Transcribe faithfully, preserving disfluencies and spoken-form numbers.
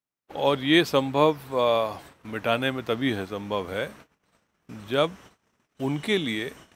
और ये संभव आ, मिटाने में तभी है संभव है जब उनके लिए